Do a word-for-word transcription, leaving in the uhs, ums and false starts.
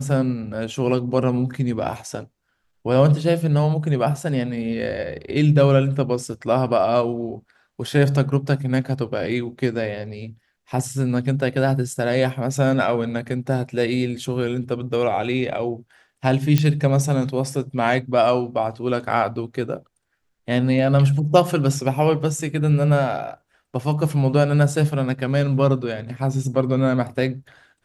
مثلا شغلك بره ممكن يبقى احسن؟ ولو انت شايف ان هو ممكن يبقى احسن، يعني ايه الدولة اللي انت بصيت لها بقى و... وشايف تجربتك هناك هتبقى ايه وكده يعني؟ حاسس انك انت كده هتستريح مثلا، او انك انت هتلاقي الشغل اللي انت بتدور عليه، او هل في شركة مثلا اتواصلت معاك بقى وبعتولك عقد وكده؟ يعني انا مش متطفل، بس بحاول بس كده ان انا بفكر في الموضوع ان انا اسافر انا كمان برضو، يعني حاسس برضو ان انا محتاج